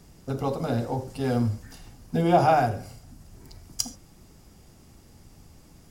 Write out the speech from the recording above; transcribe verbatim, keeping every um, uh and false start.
Jag pratar med dig och eh, nu är jag här.